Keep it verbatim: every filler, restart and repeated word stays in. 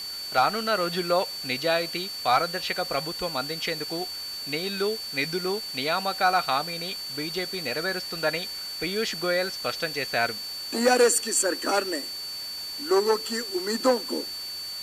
రానున్న రోజుల్లో నిజాయితీ, పారదర్శక ప్రభుత్వం అందించేందుకు నీళ్లు, నిధులు, నియామకాల హామీని బీజేపీ నెరవేరుస్తుందని పీయూష్ గోయల్ స్పష్టం చేశారు। टीआरएस की सरकार ने लोगों की उम्मीदों को